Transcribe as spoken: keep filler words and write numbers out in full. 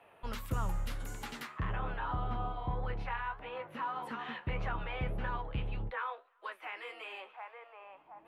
on the floor. I don't know what y'all been told. Bitch, your mans know if you don't, what's happening?